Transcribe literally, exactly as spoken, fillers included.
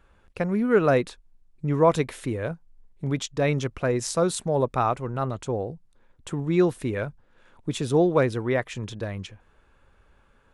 Can we relate neurotic fear, in which danger plays so small a part or none at all, to real fear, which is always a reaction to danger?